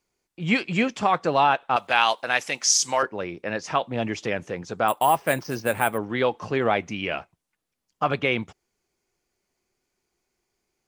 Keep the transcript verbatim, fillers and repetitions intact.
You, you've talked a lot about, and I think smartly, and it's helped me understand things, about offenses that have a real clear idea of a game